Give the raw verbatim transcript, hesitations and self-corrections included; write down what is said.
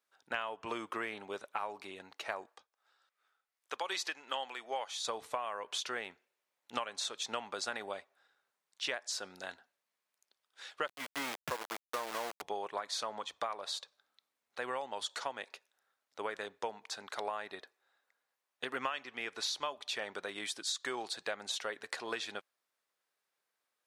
now blue-green with algae and kelp. The bodies didn't normally wash so far upstream, not in such numbers anyway. Jetsam then. Refugees probably thrown overboard like so much ballast. They were almost comic, the way they bumped and collided. It reminded me of the smoke chamber they used at school to demonstrate the collision of